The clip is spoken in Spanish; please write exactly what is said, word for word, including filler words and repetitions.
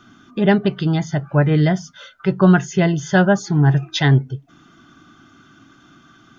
Eran pequeñas acuarelas que comercializaba su marchante.